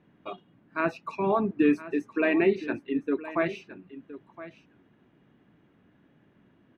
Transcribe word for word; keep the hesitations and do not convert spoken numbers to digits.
has called this explanation into question.